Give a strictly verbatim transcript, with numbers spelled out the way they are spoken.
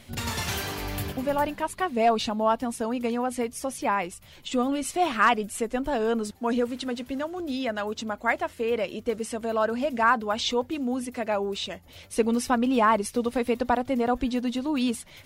Um velório em Cascavel chamou a atenção e ganhou as redes sociais. João Luiz Ferrari, de setenta anos, morreu vítima de pneumonia na última quarta-feira e teve seu velório regado a chopp e música gaúcha. Segundo os familiares, tudo foi feito para atender ao pedido de Luiz,